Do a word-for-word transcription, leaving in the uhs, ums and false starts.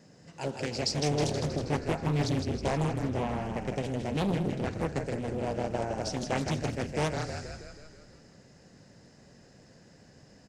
El que ja sabeu és que es tracta més important d'aquest ajuntament, un tracte que té una durada de cinc anys i que afecta